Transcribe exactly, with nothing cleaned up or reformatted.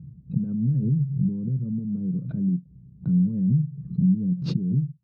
Nam Nile bore romo mail alip angwen mia acel